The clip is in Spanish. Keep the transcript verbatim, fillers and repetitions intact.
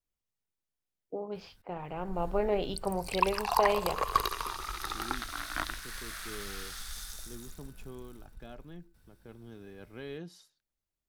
Uy, caramba. Bueno, ¿y como que le gusta a ella? Uy, fíjate que le gusta mucho la carne, la carne de res,